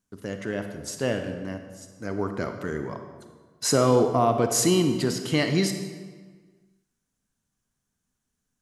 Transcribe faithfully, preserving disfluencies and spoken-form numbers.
with that draft instead, and that's, that worked out very well. So, uh, but Scene just can't, he's,